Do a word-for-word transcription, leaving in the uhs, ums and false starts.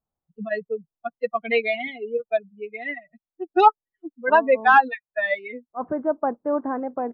तो भाई तो पत्ते पकड़े गए हैं, ये कर दिए गए हैं तो बड़ा हाँ बेकार लगता है ये। और फिर जब पत्ते उठाने पड़ते